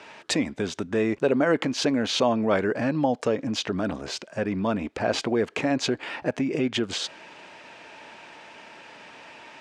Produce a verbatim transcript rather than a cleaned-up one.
fifteenth is the day that American singer, songwriter, and multi-instrumentalist Eddie Money passed away of cancer at the age of